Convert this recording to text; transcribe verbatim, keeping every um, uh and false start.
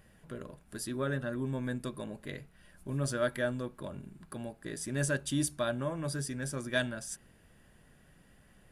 pero pues igual en algún momento como que uno se va quedando con, como que sin esa chispa, ¿no? No sé, sin esas ganas.